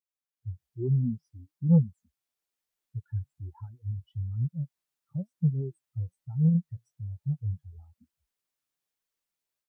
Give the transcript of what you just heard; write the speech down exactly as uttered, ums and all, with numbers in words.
regelmäßig Finanzen. Du kannst die High Energy Mind App kostenlos aus deinem App Store herunterladen.